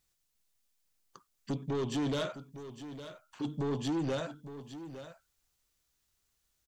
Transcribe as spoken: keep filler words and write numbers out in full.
futbolcuyla futbolcuyla futbolcuyla futbolcuyla